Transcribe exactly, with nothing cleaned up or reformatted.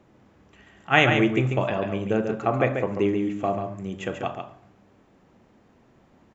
I am waiting for Almeda to come back from Dairy Farm Nature Park